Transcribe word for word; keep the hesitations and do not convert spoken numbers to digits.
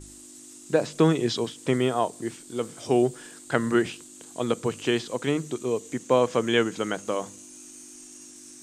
Blackstone is also teaming up with the whole Cambridge on the purchase, according to the people familiar with the matter.